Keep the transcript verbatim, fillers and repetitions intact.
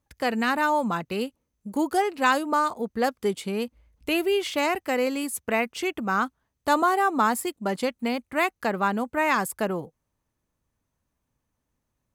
કરનારાઓ માટે, ગૂગલ ડ્રાઇવમાં ઉપલબ્ધ છે તેવી શેર કરેલી સ્પ્રેડશીટમાં તમારા માસિક બજેટને ટ્રેક કરવાનો પ્રયાસ કરો.